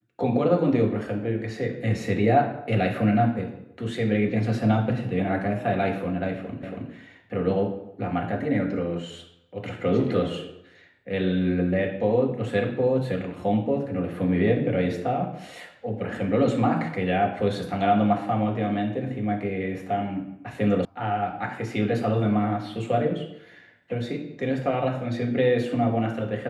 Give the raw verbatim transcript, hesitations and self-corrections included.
Concuerdo contigo, por ejemplo, yo qué sé, eh, sería el iPhone en Apple. Tú siempre que piensas en Apple se te viene a la cabeza el iPhone, el iPhone, el iPhone. Pero luego la marca tiene otros, otros Sí, productos. El AirPod, los AirPods, el HomePod, que no les fue muy bien, pero ahí está. O por ejemplo los Mac, que ya pues están ganando más fama últimamente, encima que están haciéndolos a- accesibles a los demás usuarios. Pero sí, tienes toda la razón, siempre es una buena estrategia